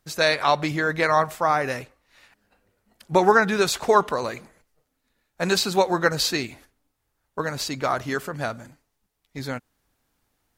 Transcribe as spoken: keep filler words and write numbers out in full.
Wednesday. I'll be here again on Friday. But we're going to do this corporately. And this is what we're going to see. We're going to see God hear from heaven. He's going to